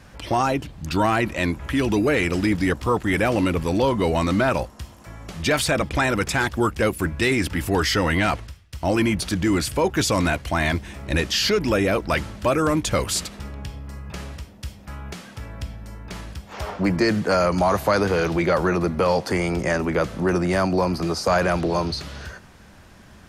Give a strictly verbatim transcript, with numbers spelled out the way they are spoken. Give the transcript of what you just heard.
plied, dried, and peeled away to leave the appropriate element of the logo on the metal. Jeff's had a plan of attack worked out for days before showing up. All he needs to do is focus on that plan, and it should lay out like butter on toast. We did uh, modify the hood. We got rid of the belting, and we got rid of the emblems and the side emblems.